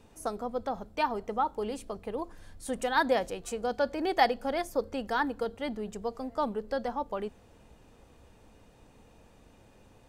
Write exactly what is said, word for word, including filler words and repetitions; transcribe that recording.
संघबद्ध हत्या होइतबा पुलिस पक्षरु सूचना दिया जायछि। गत तीन तारिख रे सोती गाँ निकटरे दुई युवकक मृतदेह पड़ी